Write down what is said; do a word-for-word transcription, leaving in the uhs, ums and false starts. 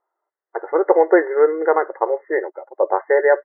なんかそれって本当に自分がなんか楽しいのか、ただ惰性でやっ